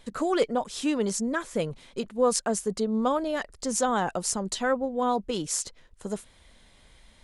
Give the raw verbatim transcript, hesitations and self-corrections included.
To call it not human is nothing. It was as the demoniac desire of some terrible wild beast for the